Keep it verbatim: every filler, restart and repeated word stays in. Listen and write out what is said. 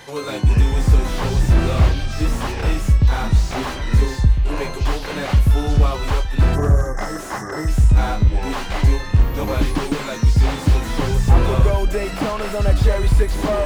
All I like to do is so show some love. This is how shit do. We make a move and act a fool while we up in the world. This is how we do. Nobody do it like we do, so show some love. Uncle Gold Daytonas on that cherry six four.